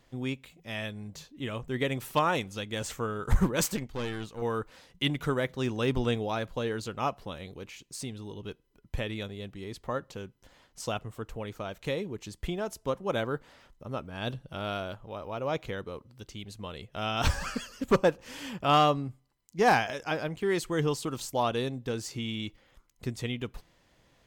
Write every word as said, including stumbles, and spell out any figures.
week, and you know they're getting fines, I guess, for resting players or incorrectly labeling why players are not playing, which seems a little bit petty on the N B A's part to slap him for twenty-five K, which is peanuts, but whatever. I'm not mad. Uh, why, why do I care about the team's money? Uh, but um, yeah, I, I'm curious where he'll sort of slot in. Does he continue to play